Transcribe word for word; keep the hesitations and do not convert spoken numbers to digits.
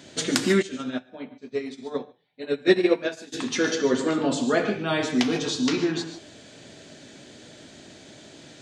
confusion on that point in today's world. In a video message to churchgoers, one of the most recognized religious leaders